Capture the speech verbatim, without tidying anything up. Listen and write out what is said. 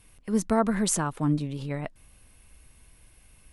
It was Barbara herself wanted you to hear it.